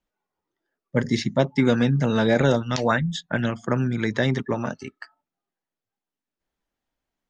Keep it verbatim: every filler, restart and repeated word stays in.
Participà activament en la Guerra dels Nou Anys en el front militar i diplomàtic.